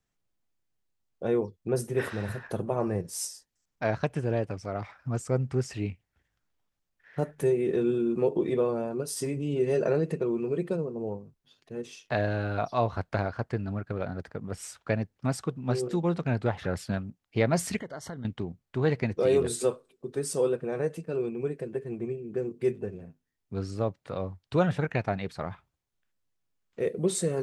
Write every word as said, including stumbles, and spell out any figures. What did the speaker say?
ايوه، ماس دي رخمه، انا خدت اربعه ماس. آه، خدت ثلاثة بصراحة، بس واحد اتنين تلاتة. خدت الم... يبقى ماس ثري دي هي الاناليتيكال والنوميريكال ولا ما خدتهاش؟ اه اه خدتها، خدت النمركب الاناليتيكال، بس كانت ماس كنت ماس اتنين برضه كانت وحشة، بس هي ماس تلاتة كانت اسهل من اتنين. اتنين هي اللي كانت ايوه تقيلة. بالظبط، كنت لسه اقول لك الاناليتيكال والنوميريكال ده كان جميل جامد جدا يعني. بالظبط اه. اتنين انا مش فاكر كانت عن ايه بصراحة. إيه، بص، هي